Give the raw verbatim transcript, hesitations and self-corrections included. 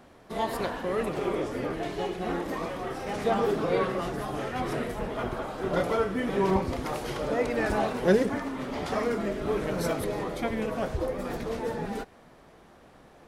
Half snap for anyway. Allez.